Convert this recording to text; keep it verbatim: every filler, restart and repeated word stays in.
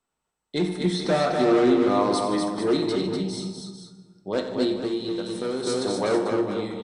If you start your emails with greetings, let me be the first to welcome you